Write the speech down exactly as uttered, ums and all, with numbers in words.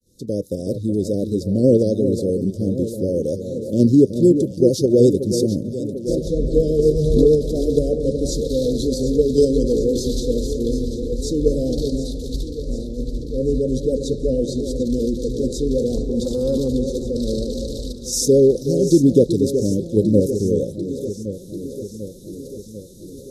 about that. He was at his Mar-a-Lago resort in Palm Beach, Florida, and he appeared to brush away the concern. That's okay. We'll find out what the surprise is, and we'll deal with it very successfully. Let's see what happens. Uh, everybody's got surprises to make, but let's see what happens. I don't know what's going to happen. So, how did we get to this point with North Korea?